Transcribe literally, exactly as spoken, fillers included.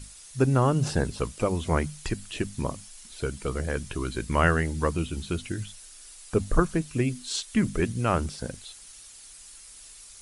"The nonsense of fellows like Tip Chipmunk," said Featherhead to his admiring brothers and sisters. "The perfectly stupid nonsense."